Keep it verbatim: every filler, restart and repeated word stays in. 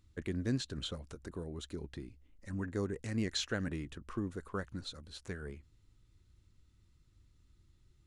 had convinced himself that the girl was guilty and would go to any extremity to prove the correctness of his theory.